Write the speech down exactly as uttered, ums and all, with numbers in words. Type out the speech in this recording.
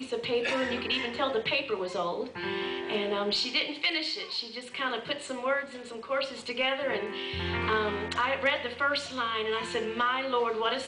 piece of paper, and you could even tell the paper was old. And um, she didn't finish it. She just kind of put some words and some courses together, and um, I read the first line, and I said, "My Lord, what a